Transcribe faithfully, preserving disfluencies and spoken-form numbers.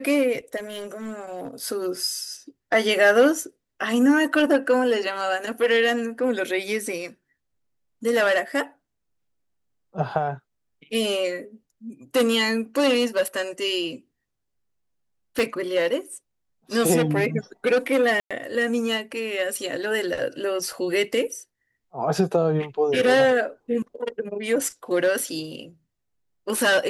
que también como sus allegados, ay, no me acuerdo cómo les llamaban, ¿no? Pero eran como los reyes de, de la baraja. Ajá. eh, Tenían poderes bastante peculiares. No sé, por Sí. ejemplo, creo que la, la niña que hacía lo de la- los juguetes Oh, ese estaba bien poderoso. era un poder muy oscuros y, o sea,